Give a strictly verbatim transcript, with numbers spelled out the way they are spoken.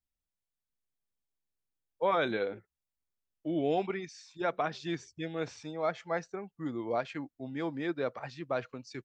Olha, o ombro em si, a parte de cima, assim, eu acho mais tranquilo. Eu acho o meu medo é a parte de baixo, quando você